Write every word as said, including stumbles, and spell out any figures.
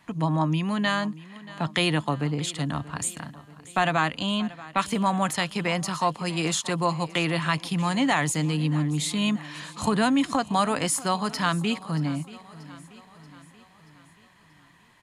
با ما میمونن و غیر قابل اجتناب هستند. بنابراین وقتی ما مرتکب انتخاب‌های اشتباه و غیر حکیمانه در زندگیمون میشیم، خدا میخواد ما رو اصلاح و تنبیه کنه